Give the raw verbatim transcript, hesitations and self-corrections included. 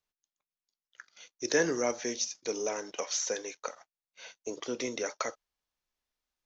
He then ravaged the land of Seneca, including their capital.